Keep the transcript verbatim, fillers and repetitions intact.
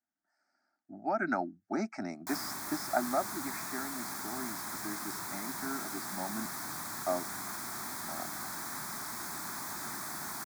what an awakening. This, this, I love that you're sharing these stories, because there's this anchor of this moment of uh,